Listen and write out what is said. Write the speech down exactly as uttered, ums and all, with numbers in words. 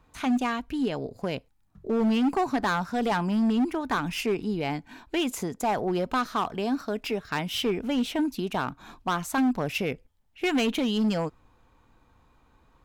参加毕业舞会。五名共和党和两名民主党市议员为此在五月八号联合致函市卫生局长瓦桑博士，认为这与纽